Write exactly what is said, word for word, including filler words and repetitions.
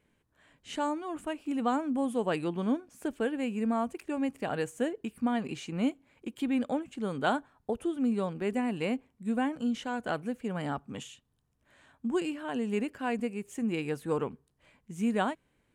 Şanlıurfa-Hilvan-Bozova yolunun sıfır ve yirmi altı kilometre arası ikmal işini iki bin on üç yılında otuz milyon bedelle Güven İnşaat adlı firma yapmış. Bu ihaleleri kayda geçsin diye yazıyorum. Zira